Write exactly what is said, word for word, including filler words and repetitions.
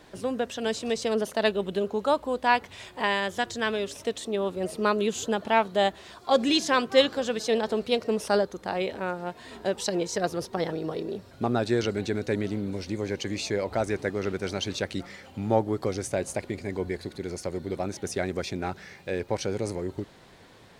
Z Lumby przenosimy się ze starego budynku Goku, tak? E, zaczynamy już w styczniu, więc mam już naprawdę, odliczam tylko, żeby się na tą piękną salę tutaj e, e, przenieść razem z paniami moimi. Mam nadzieję, że będziemy tutaj mieli możliwość, oczywiście okazję tego, żeby też nasze dzieciaki mogły korzystać z tak pięknego obiektu, który został wybudowany specjalnie właśnie na e, potrzeby rozwoju kultury.